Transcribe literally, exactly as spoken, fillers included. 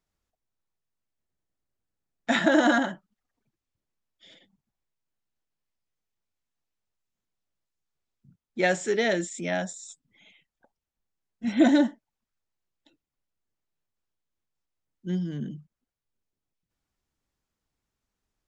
Yes, it is. Yes. Hmm.